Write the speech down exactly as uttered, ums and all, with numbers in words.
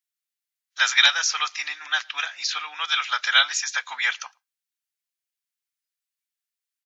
Las gradas solo tienen una altura y solo uno de los laterales está cubierto.